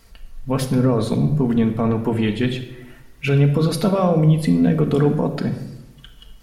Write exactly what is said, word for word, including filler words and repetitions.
"Własny rozum powinien panu powiedzieć, że nie pozostawało mi nic innego do roboty."